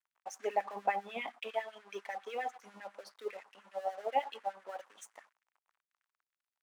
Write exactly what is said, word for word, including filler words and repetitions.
de la compañía eran indicativas de una postura innovadora y vanguardista.